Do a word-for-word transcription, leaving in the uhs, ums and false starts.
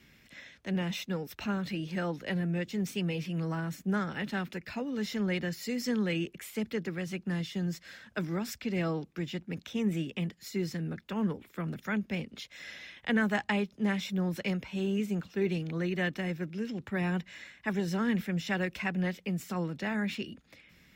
The Nationals Party held an emergency meeting last night after Coalition leader Susan Lee accepted the resignations of Ross Cadell, Bridget McKenzie and Susan McDonald from the frontbench. Another eight Nationals M Ps, including leader David Littleproud, have resigned from shadow cabinet in solidarity.